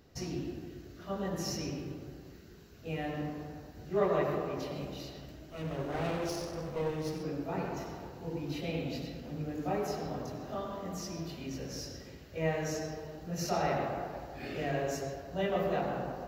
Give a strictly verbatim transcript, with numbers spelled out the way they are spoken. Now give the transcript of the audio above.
See, come and see, and your life will be changed. And the lives of those you invite will be changed when you invite someone to come and see Jesus as Messiah, as Lamb of God,